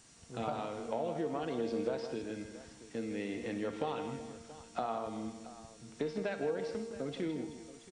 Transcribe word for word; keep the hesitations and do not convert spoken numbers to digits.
Uh, all of your money is invested in, in, the, in your fund. Um, isn't that worrisome? Don't you